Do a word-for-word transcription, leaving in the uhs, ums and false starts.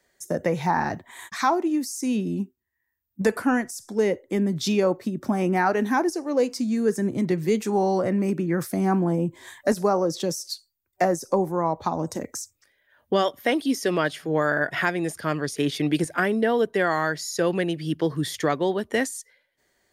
that they had. How do you see the current split in the G O P playing out? And how does it relate to you as an individual and maybe your family, as well as just as overall politics? Well, thank you so much for having this conversation, because I know that there are so many people who struggle with this.